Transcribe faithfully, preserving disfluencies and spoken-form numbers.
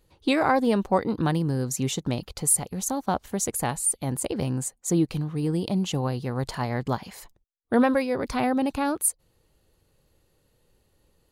Here are the important money moves you should make to set yourself up for success and savings so you can really enjoy your retired life. Remember your retirement accounts?